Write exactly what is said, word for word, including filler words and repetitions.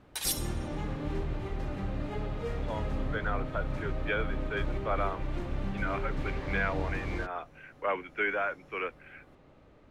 We've been able to take the field together this season, but um, you know, hopefully from now on in, uh, we're able to do that and sort of